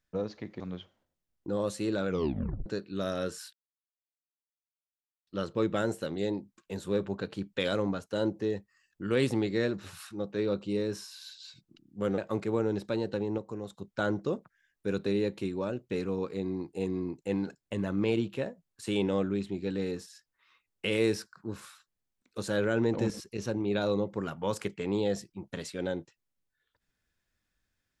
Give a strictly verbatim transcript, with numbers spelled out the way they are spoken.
¿Verdad? Es que, ¿qué son eso? No, sí, la verdad, te- las, las boy bands también en su época aquí pegaron bastante. Luis Miguel, pf, no te digo, aquí es, bueno, aunque bueno, en España también no conozco tanto, pero te diría que igual, pero en, en, en, en América, sí, no, Luis Miguel es, es, uf, o sea, realmente Un- es, es admirado, ¿no? Por la voz que tenía, es impresionante.